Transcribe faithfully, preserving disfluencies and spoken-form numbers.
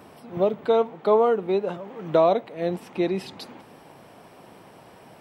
were co- covered with dark and scary st-